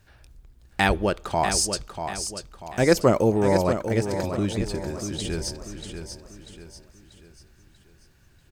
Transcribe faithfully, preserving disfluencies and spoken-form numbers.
At what cost? At what cost? At what cost? I guess my overall, I guess, my like, overall, I guess the conclusion like, to this is just, is just